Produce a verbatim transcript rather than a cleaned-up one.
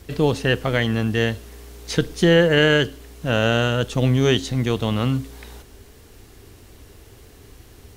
도 세파가 있는데 첫째 종류의 청교도는